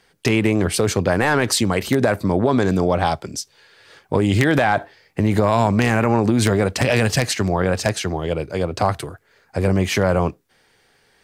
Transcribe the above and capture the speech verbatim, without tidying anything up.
dating or social dynamics, you might hear that from a woman, and then what happens? Well, you hear that and you go, oh man, I don't want to lose her. I got to, te- I got to text her more. I got to text her more. I got to, I got to talk to her. I got to make sure I don't